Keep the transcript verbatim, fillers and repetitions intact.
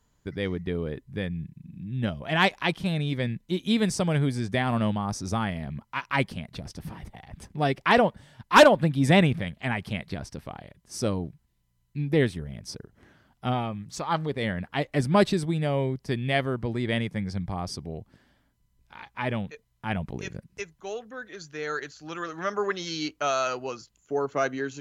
that they would do it, then no. And I, I can't even, even someone who's as down on Omos as I am, I, I can't justify that. Like, I don't, I don't think he's anything, and I can't justify it. So there's your answer. Um, so I'm with Aaron. I, as much as we know to never believe anything's impossible, I, I don't, I don't believe if, it. If Goldberg is there, it's literally, remember when he uh, was four or five years